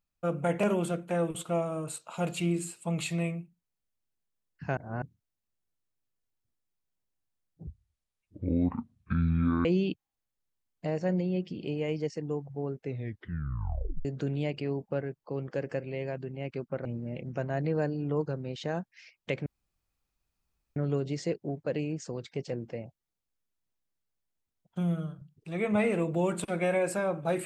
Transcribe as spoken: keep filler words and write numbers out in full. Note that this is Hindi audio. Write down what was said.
बेटर हो सकता है उसका हर चीज फंक्शनिंग। हाँ। और एआई ऐसा नहीं है कि एआई जैसे लोग बोलते हैं कि दुनिया के ऊपर कौन कर कर लेगा, दुनिया के ऊपर नहीं है। बनाने वाले लोग हमेशा टेक्नोलॉजी से ऊपर ही सोच के चलते हैं। हम्म लेकिन भाई रोबोट्स वगैरह ऐसा भाई